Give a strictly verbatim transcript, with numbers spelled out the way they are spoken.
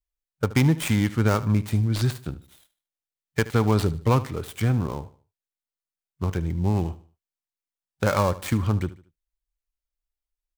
had been achieved without meeting resistance. Hitler was a bloodless general. Not anymore. There are two hundred